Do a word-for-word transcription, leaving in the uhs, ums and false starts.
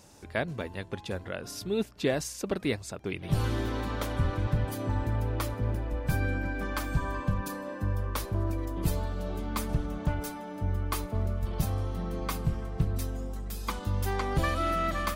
kan banyak bergenre smooth jazz seperti yang satu ini.